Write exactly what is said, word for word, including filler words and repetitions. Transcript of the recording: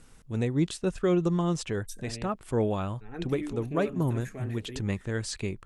When they reach the throat of the monster, they stop for a while to wait for the right moment in which to make their escape.